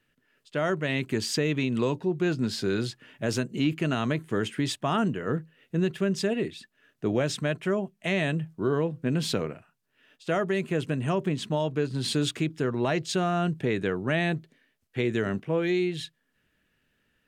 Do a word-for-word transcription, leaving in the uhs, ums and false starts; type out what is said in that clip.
Star Bank is saving local businesses as an economic first responder in the Twin Cities, the West Metro, and rural Minnesota. Star Bank has been helping small businesses keep their lights on, pay their rent, pay their employees,